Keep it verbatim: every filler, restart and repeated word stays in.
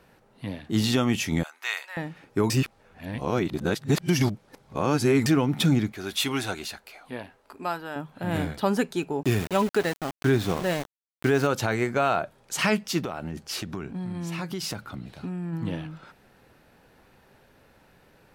예. 이 지점이 중요한데 네. 여기서 예. 어 이러다 어 세액을 엄청 일으켜서 집을 사기 시작해요. 예. 맞아요. 예. 예. 전세 끼고 예. 영끌에서. 그래서 네. 그래서 자기가 살지도 않을 집을 음. 사기 시작합니다. 음. 예.